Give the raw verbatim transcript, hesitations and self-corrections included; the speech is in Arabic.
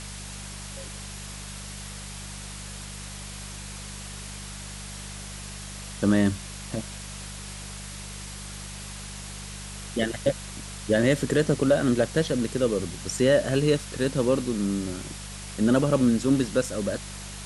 تمام. يعني هي يعني هي فكرتها كلها، انا ما لعبتهاش قبل كده برضو، بس هي هل هي فكرتها برضو ان ان انا بهرب من زومبيز بس او بقى